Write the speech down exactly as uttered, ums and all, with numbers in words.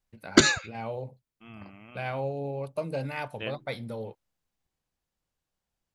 อ่ะแล้วอืมแล้วต้นเดือนหน้าผมเดือนก็ต้องไปอินโด